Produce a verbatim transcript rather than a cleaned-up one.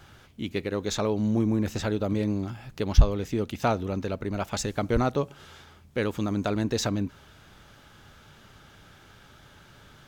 y que creo que es algo muy, muy necesario también que hemos adolecido quizás durante la primera fase de campeonato, pero fundamentalmente esa mentalidad.